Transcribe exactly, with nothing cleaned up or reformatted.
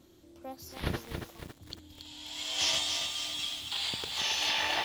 Press